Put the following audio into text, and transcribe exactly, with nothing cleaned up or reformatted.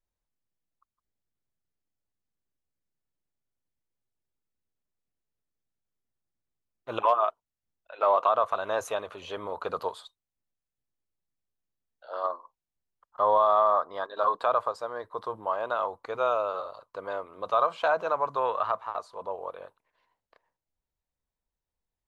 اللي هو لو اتعرف على ناس يعني في الجيم وكده تقصد؟ اه. هو يعني لو تعرف اسامي كتب معينة او كده تمام، ما تعرفش عادي، انا برضو هبحث وادور يعني.